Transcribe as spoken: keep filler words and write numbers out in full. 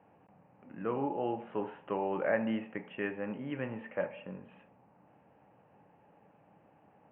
Lowe also stole Andy's pictures and even his captions.